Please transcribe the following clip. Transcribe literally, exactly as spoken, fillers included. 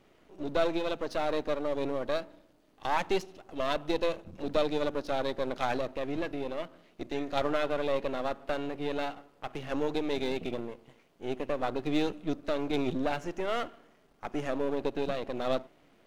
මුදල් ගෙවලා ප්‍රචාරය කරන වෙනුවට ආටිස්ට් මාධ්‍යයට මුදල් ගෙවලා ප්‍රචාරය කරන කාලයක් ඇවිල්ලා තියෙනවා. ඉතින් කරුණා කරලා ඒක නවත්තන්න කියලා අපි හැමෝගෙම මේක ඒක කියන්නේ. ඒකට වගකිවිය යුත්තන්ගෙන් ඉල්ලා සිටිනවා. අපි හැමෝම එකතු වෙලා ඒක නවත්